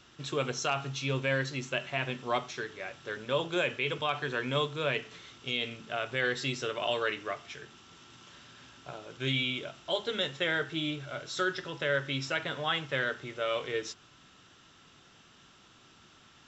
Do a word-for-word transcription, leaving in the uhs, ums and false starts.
to have esophageal varices that haven't ruptured yet. They're no good. Beta blockers are no good in uh, varices that have already ruptured. Uh, the ultimate therapy, uh, surgical therapy, second line therapy though, is